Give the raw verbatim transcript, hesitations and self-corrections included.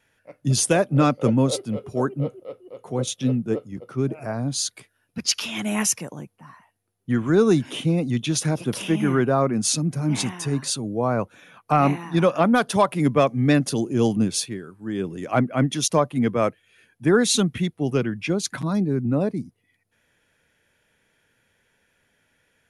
Is that not the most important question that you could ask? But you can't ask it like that. You really can't. You just have you to can't. figure it out, and sometimes yeah. it takes a while. Um, yeah. You know, I'm not talking about mental illness here, really. I'm I'm just talking about there are some people that are just kind of nutty.